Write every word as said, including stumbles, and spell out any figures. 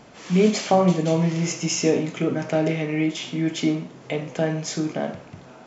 Names found in The nominees' list This Year include Natalie Hennedige YOU Jin and Tan Soo NAN